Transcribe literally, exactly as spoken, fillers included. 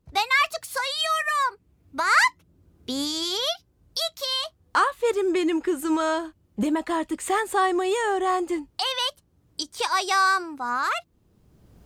Ben artık sayıyorum. Bak. Bir, iki. Aferin benim kızıma. Demek artık sen saymayı öğrendin. Evet. İki ayağım var.